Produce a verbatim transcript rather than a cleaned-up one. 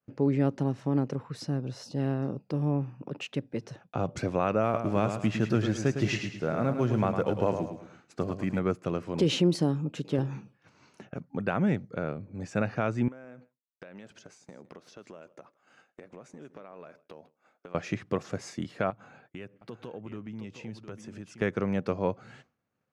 používat telefon a trochu se prostě od toho odštěpit. A převládá u vás spíše to, že se těšíte, anebo že máte obavu z toho týdne bez telefonu? Těším se, určitě. Dámy, my se nacházíme téměř přesně uprostřed léta. Jak vlastně vypadá léto ve vašich profesích a je toto období něčím specifické, kromě toho,